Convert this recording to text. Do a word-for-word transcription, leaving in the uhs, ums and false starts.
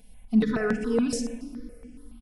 And if I refuse?